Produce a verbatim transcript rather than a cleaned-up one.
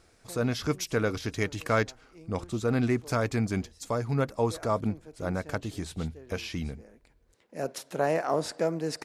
Auch seine schriftstellerische Tätigkeit, noch zu seinen Lebzeiten sind zweihundert Ausgaben seiner Katechismen erschienen. Er hat drei Ausgaben des